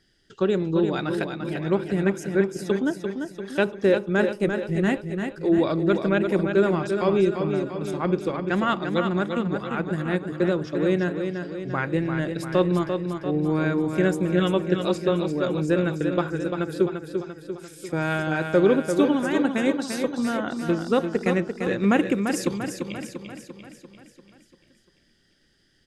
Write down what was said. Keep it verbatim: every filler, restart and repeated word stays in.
قريه من جوه. انا خد يعني رحت هناك سافرت السخنه، خدت مركب هناك هناك واجرت مركب وكده مع اصحابي، كنا صحابي بتوع الجامعه، اجرنا مركب وقعدنا هناك وكده وشوينا وبعدين اصطادنا، وفي ناس مننا نطت اصلا ونزلنا في البحر ذات نفسه. فتجربه السخنه معايا ما كانتش سخنه بالظبط، كانت مركب مركب